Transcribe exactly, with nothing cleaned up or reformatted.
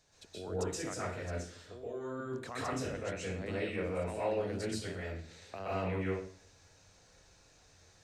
or, or TikTok, TikTok ads, or content, content production, right? You have a following on Instagram, um, you'll